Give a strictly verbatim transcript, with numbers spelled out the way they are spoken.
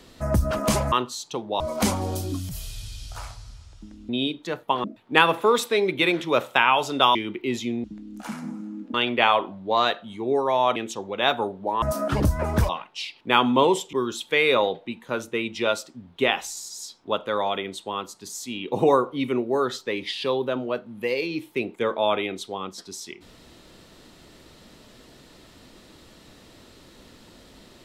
Wants to watch. Need to find. Now, the first thing to getting to a thousand dollars is you find out what your audience or whatever wants to watch. Now, most viewers fail because they just guess what their audience wants to see, or even worse, they show them what they think their audience wants to see.